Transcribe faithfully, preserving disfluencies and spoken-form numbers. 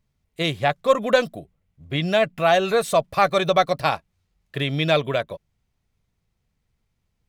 ଏ ହ୍ୟାକରଗୁଡ଼ାଙ୍କୁ ବିନା ଟ୍ରାଏଲ୍‌ରେ ସଫା କରିଦବା କଥା । କ୍ରିମିନାଲଗୁଡ଼ାକ ।